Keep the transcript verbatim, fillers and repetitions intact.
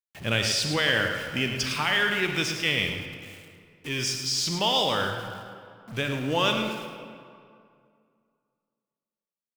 And I swear, the entirety of this game is smaller than one